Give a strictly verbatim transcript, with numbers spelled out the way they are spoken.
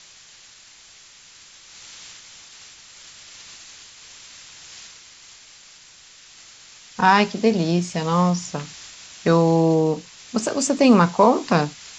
Ai, que delícia, nossa. Eu. Você, você tem uma conta?